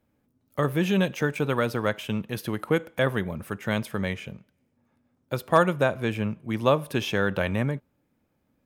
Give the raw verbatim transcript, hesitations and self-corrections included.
Our vision at Church of the Resurrection is to equip everyone for transformation. As part of that vision, we love to share dynamic